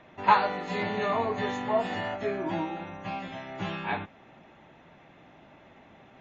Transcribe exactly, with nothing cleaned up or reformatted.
How did you know just what to do?